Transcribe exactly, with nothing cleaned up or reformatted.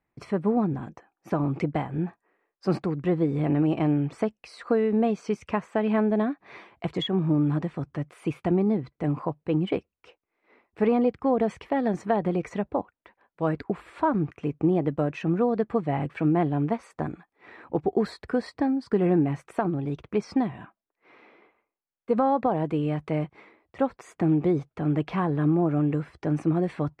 Förvånad, sa hon till Ben, som stod bredvid henne med en sex, sju Macy's-kassar i händerna, eftersom hon hade fått ett sista minuten shoppingryck. För enligt gårdagskvällens väderleksrapport var ett ofantligt nederbördsområde på väg från mellanvästern, och på ostkusten skulle det mest sannolikt bli snö. Det var bara det att det, trots den bitande kalla morgonluften som hade fått